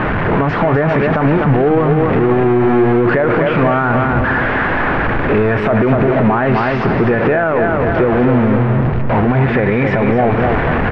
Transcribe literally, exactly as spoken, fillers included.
Nossa conversa aqui está muito boa. Eu quero continuar é, saber um pouco mais. Se puder até ter algum, alguma referência, algum